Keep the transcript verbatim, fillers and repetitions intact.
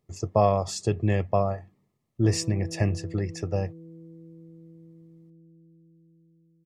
The bar stood nearby, listening attentively to their